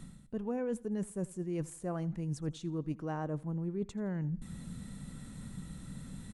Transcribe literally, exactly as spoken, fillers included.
But where is the necessity of selling things which you will be glad of when we return?